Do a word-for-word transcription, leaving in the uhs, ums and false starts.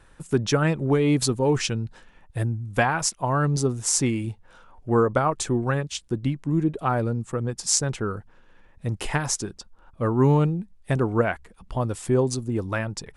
The giant waves of ocean and vast arms of the sea were about to wrench the deep-rooted island from its center and cast it, a ruin and a wreck, upon the fields of the Atlantic.